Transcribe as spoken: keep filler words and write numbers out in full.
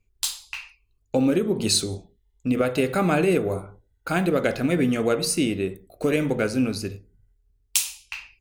Omuri Bugisu nibateeka amareebwa kandi bagatamu ebinyobwa bisiire kukora emboga zinuzire.